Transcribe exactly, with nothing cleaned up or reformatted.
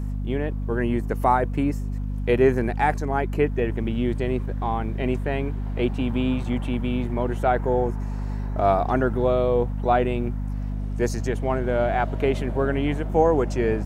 unit. We're going to use the five piece. It is an Action Light kit that can be used any, on anything, A T Vs, U T Vs, motorcycles, uh, underglow, lighting. This is just one of the applications we're going to use it for, which is